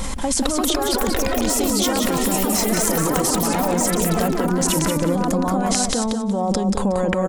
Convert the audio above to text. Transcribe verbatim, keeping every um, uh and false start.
I suppose you see Jumper Friends, he said with a smile as he conducted Mister Briggerland along a stone-vaulted corridor